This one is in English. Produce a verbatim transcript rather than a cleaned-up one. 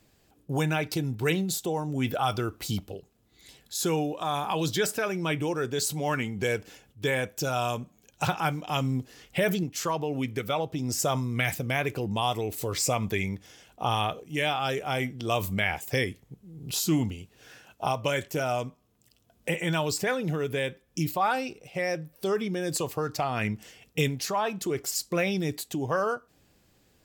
when I can brainstorm with other people. So uh, I was just telling my daughter this morning that that um, I'm I'm having trouble with developing some mathematical model for something. Uh, yeah, I, I love math. Hey, sue me. Uh, but um, and I was telling her that if I had thirty minutes of her time and tried to explain it to her,